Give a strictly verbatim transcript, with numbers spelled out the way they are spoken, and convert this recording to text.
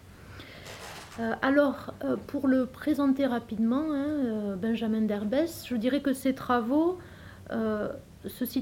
Heu, alors, heu, pour le présenter rapidement, hein, heu, Benjamin Derbès, je dirais que ses travaux, heu, se